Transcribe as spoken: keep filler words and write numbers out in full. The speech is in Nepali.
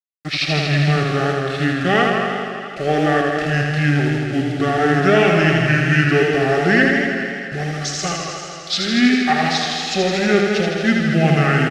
शनिमा राखिएका कलाकृतिहरूको दायरा अनि विविधताले मलाई साँच्चै आश्चर्यचकित बनायो।